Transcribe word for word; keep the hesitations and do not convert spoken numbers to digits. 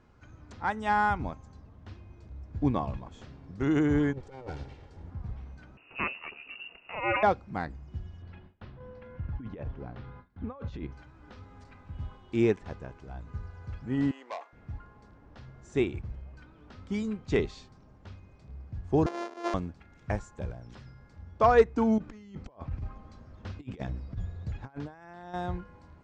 Anyámat! Unalmas. Bűntelen. Jak meg! Ügyetlen. Nocsi. Érthetetlen. Víma. Szép. Kincses. Forran. Esztelen. Tajtúpípa. Igen. Hát nem.